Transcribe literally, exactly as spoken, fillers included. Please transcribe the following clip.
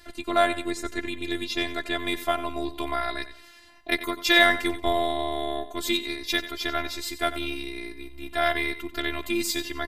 particolari di questa terribile vicenda che a me fanno molto male. Ecco, c'è anche un po' così, certo c'è la necessità di, di, di dare tutte le notizie, ci